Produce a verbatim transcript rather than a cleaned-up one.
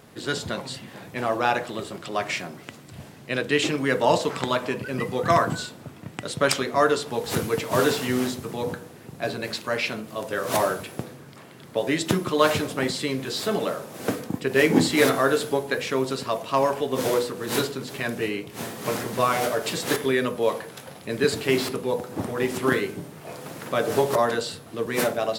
Resistance in our radicalism collection. In addition, we have also collected in the book arts, especially artist books in which artists use the book as an expression of their art. While these two collections may seem dissimilar, today we see an artist book that shows us how powerful the voice of resistance can be when combined artistically in a book, in this case the book forty-three, by the book artist Lorena Ballas.